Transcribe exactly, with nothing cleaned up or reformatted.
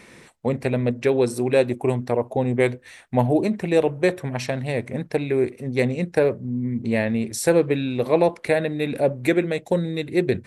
وانت لما تجوز اولادي كلهم تركوني بعد. ما هو انت اللي ربيتهم، عشان هيك انت اللي يعني انت م- يعني سبب الغلط كان من الاب قبل ما يكون من الابن.